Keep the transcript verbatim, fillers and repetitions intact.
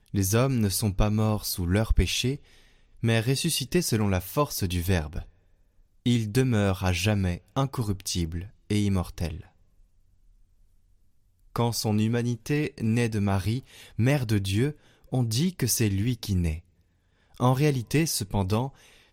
Les hommes ne sont pas morts sous leurs péchés, mais ressuscités selon la force du Verbe. Ils demeurent à jamais incorruptibles et immortels. Quand son humanité naît de Marie, mère de Dieu, on dit que c'est lui qui naît. En réalité, cependant,